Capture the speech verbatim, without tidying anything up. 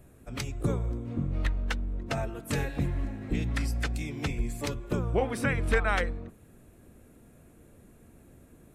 What we saying tonight?